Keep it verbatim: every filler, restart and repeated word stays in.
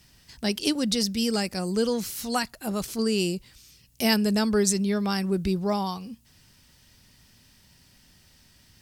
Like it would just be like a little fleck of a flea and the numbers in your mind would be wrong.